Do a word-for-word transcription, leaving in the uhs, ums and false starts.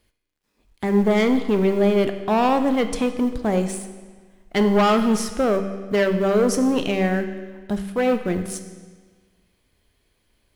And then he related all that had taken place, and while he spoke, there rose in the air a fragrance